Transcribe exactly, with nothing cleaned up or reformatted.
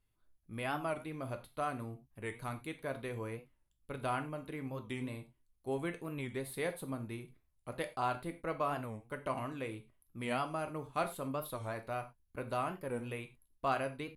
Myanmar ਦੀ ਮਹੱਤਤਾ ਨੂੰ ਰੇਖਾਂਕਿਤ ਕਰਦੇ ਹੋਏ, ਪ੍ਰਧਾਨ ਮੰਤਰੀ ਮੋਦੀ ਨੇ ਕੋਵਿਡ ਉੱਨੀ ਦੇ ਸਿਹਤ ਸੰਬੰਧੀ ਅਤੇ ਆਰਥਿਕ ਪ੍ਰਭਾਵ ਨੂੰ ਘਟਾਉਣ ਲਈ ਮਿਆਂਮਾਰ ਨੂੰ ਹਰ ਸੰਭਵ ਸਹਾਇਤਾ ਪ੍ਰਦਾਨ ਕਰਨ ਲਈ ਭਾਰਤ ਦੀ